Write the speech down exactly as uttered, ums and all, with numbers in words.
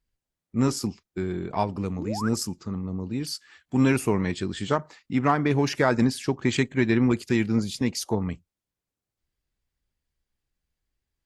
nasıl e, algılamalıyız, nasıl tanımlamalıyız? Bunları sormaya çalışacağım. İbrahim Bey hoş geldiniz. Çok teşekkür ederim. Vakit ayırdığınız için eksik olmayın.